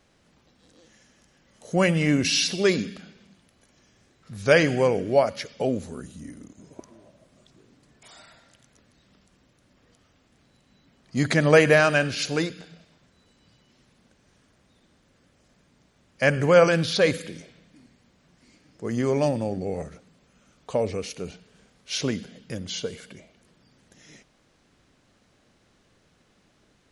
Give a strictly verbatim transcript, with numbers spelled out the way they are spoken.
When you sleep, they will watch over you. You can lay down and sleep and dwell in safety. For you alone, O Lord, cause us to sleep in safety.